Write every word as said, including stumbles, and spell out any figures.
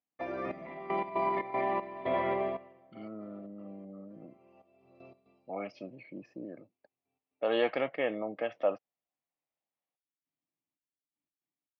Mm, uy, sí es difícil. Pero yo creo que nunca estar